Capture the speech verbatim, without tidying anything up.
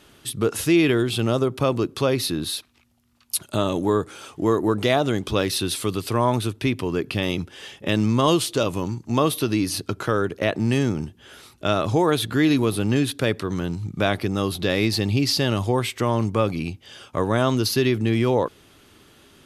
But theaters and other public places uh, were, were were gathering places for the throngs of people that came, and most of them, most of these occurred at noon. Uh, Horace Greeley was a newspaperman back in those days, and he sent a horse-drawn buggy around the city of New York